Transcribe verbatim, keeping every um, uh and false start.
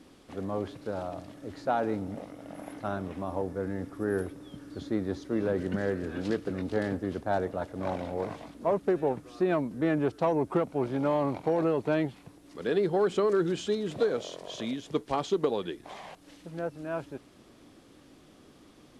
The most uh, exciting time of my whole veterinary career is to see just three-legged mare just ripping and tearing through the paddock like a normal horse. Most people see them being just total cripples, you know, and poor little things. But any horse owner who sees this sees the possibilities. If nothing else, just